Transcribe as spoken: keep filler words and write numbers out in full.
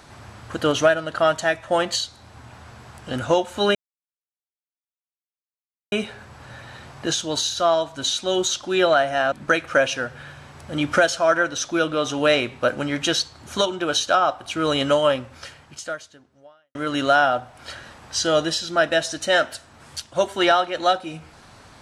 Put those right on the contact points, and hopefully this will solve the slow squeal I have, brake pressure. When you press harder, the squeal goes away, but when you're just floating to a stop, it's really annoying. It starts to whine really loud. So this is my best attempt. Hopefully I'll get lucky.